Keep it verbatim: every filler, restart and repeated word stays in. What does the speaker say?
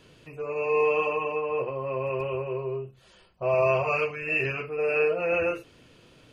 God, I will bless